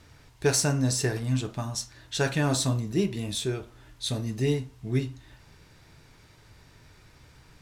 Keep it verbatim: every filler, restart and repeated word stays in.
Personne ne sait rien, je pense. Chacun a son idée, bien sûr. Son idée, oui.